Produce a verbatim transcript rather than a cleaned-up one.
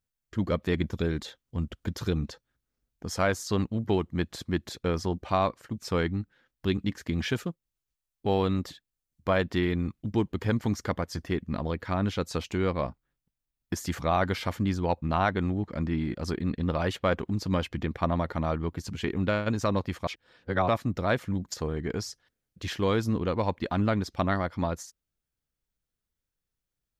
Flugabwehr gedrillt und getrimmt. Das heißt, so ein U-Boot mit, mit äh, so ein paar Flugzeugen bringt nichts gegen Schiffe. Und bei den U-Boot-Bekämpfungskapazitäten amerikanischer Zerstörer ist die Frage, schaffen die es überhaupt nah genug an die, also in, in Reichweite, um zum Beispiel den Panama-Kanal wirklich zu beschädigen. Und dann ist auch noch die Frage, schaffen drei Flugzeuge es, die Schleusen oder überhaupt die Anlagen des Panama-Kanals